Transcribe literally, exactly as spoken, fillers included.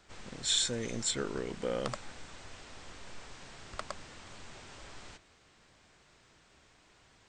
Let's say insert robo.